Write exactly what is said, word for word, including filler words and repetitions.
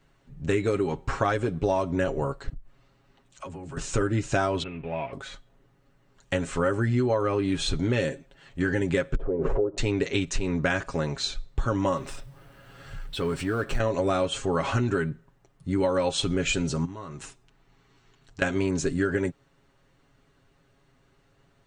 They go to a private blog network of over thirty thousand blogs. And for every U R L you submit, you're going to get between fourteen to eighteen backlinks per month. So if your account allows for one hundred U R L submissions a month, that means that you're going to